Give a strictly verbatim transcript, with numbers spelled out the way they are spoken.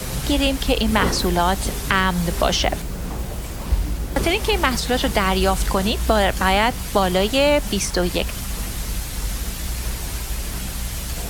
گیریم که این محصولات امن باشه. خاطر اینکه این محصولات رو دریافت کنید باید بالای بیست و یک